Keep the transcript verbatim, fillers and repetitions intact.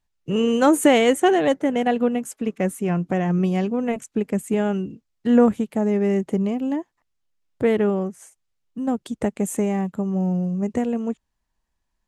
No sé, eso debe tener alguna explicación para mí, alguna explicación lógica debe de tenerla, pero s- no quita que sea como meterle mucho.